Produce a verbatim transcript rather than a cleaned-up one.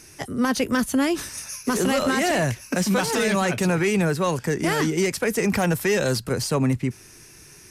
Magic matinee? Matinee of magic? Yeah, especially in like an arena as well. Cause, you yeah. know, you expect it in kind of theatres, but so many people